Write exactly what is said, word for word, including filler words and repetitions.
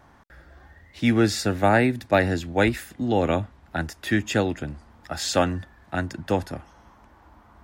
He was survived by his wife Laura and two children, a son and daughter.